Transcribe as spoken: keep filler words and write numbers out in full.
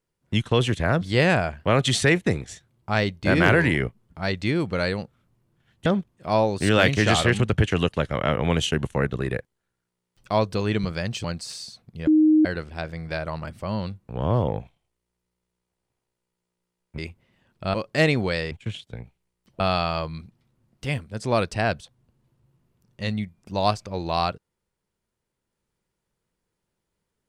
You close your tabs? Yeah. Why don't you save things? I do. That matter to you? I do, but I don't. Come. I'll You're like, here's, just, here's what the picture looked like. I, I want to show you before I delete it. I'll delete them eventually once, you know, I'm tired of having that on my phone. Whoa. Uh, well, anyway. Interesting. Um, damn, that's a lot of tabs. And you lost a lot.